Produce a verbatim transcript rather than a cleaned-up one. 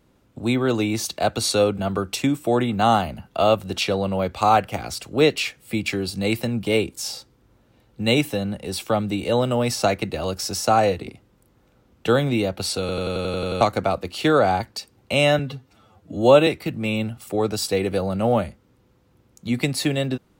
we released episode number two forty-nine of the Chillinois podcast, which features Nathan Gates. Nathan is from the Illinois Psychedelic Society. During the episode, we talk about the Cure Act and what it could mean for the state of Illinois. You can tune into